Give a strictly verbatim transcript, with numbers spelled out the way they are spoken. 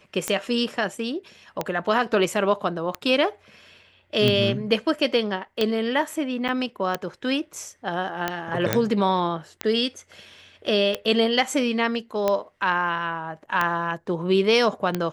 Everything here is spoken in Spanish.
que sea fija, ¿sí? O que la puedas actualizar vos cuando vos quieras. Eh, uh-huh. Después que tenga el enlace dinámico a tus tweets, a, a, okay. a los últimos tweets, eh, el enlace dinámico a, a tus videos cuando